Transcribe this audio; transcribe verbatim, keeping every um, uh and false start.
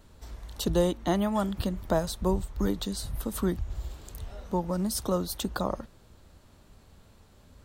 Today, anyone can pass both bridges for free, but one is closed to cars.